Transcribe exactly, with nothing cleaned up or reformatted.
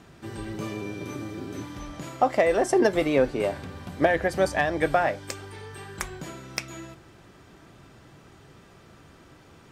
Okay, let's end the video here. Merry Christmas and goodbye.